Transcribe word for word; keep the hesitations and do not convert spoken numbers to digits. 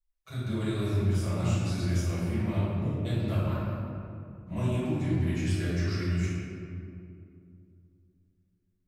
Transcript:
Как говорил один персонаж из известного фильма, ну, это нормально. Мы не будем перечислять чужие точки.